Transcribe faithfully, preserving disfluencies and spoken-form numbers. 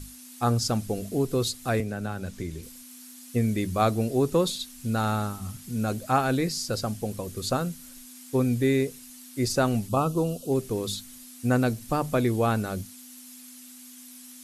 ang sampung utos ay nananatili. Hindi bagong utos na nag-aalis sa sampung kautusan, kundi isang bagong utos na nagpapaliwanag